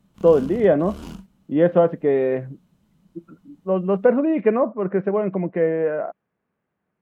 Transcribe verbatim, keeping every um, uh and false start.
todo el día, ¿no? Y eso hace que los, los perjudique, ¿no? Porque se vuelven como que